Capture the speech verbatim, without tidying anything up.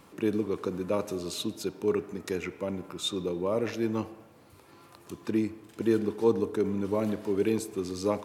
prijedloga kandidata za suce porotnike Županijskog suda u Varaždinu. Pod tri, prijedlog odluke o imenovanju Povjerenstva za zakon